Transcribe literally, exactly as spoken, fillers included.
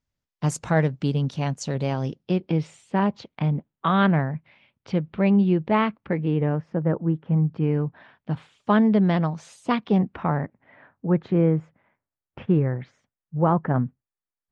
as part of Beating Cancer Daily. It is such an honor to bring you back, Pergito, so that we can do the fundamental second part, which is tears. Welcome.